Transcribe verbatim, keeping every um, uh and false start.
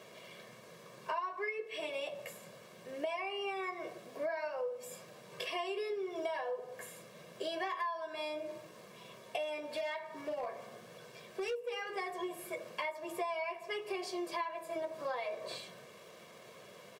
Aubrey Penix, Marianne Groves, Caden Noakes, Eva Elliman, and Jack Moore. Please stand with us as we, as we say our expectations, habits, and the pledge.